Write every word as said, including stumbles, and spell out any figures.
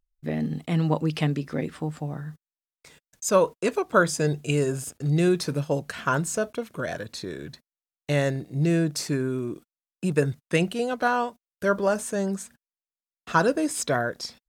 and, and what we can be grateful for. So if a person is new to the whole concept of gratitude and new to even thinking about their blessings, how do they start